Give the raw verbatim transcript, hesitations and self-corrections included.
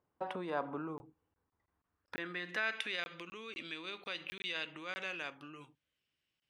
tatu ya bluu. Pembe tatu ya bluu imewekwa juu ya duara la bluu.